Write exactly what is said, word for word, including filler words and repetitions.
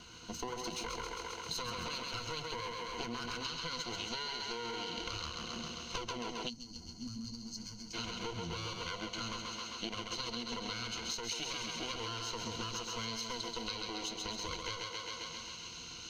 afford each other. So I think, I think that yeah, my, my parents was very, very uh, open with me. My mother was in every kind of book club, every kind of, you know, club you can imagine. So she had lots of, lots of friends, friends with the neighbors and things like that.